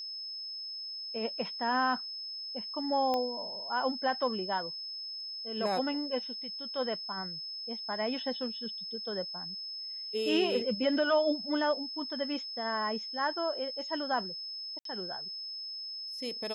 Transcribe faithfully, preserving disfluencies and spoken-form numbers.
eh, está, es como a un plato obligado. Eh, lo Claro. comen el sustituto de pan. Es, para ellos es un sustituto de pan. Y Y eh, viéndolo un, un la- un punto de vista aislado, eh, es saludable. Es saludable. sí, pero